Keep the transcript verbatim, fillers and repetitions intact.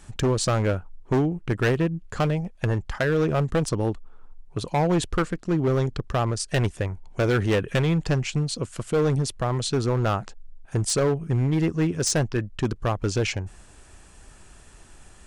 Tuo Sangha, who, degraded, cunning, and entirely unprincipled, was always perfectly willing to promise anything, whether he had any intentions of fulfilling his promises or not, and so immediately assented to the proposition.